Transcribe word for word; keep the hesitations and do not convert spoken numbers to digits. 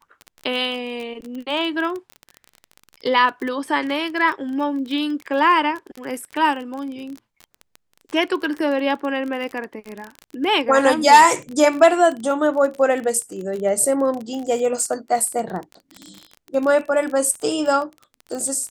eh, negro, la blusa negra, un mom jean clara, es claro el mom jean. ¿Qué tú crees que debería ponerme de cartera? Negra. Bueno, también. ya, ya en verdad yo me voy por el vestido, ya ese mom jean ya yo lo solté hace rato. Yo me voy por el vestido, entonces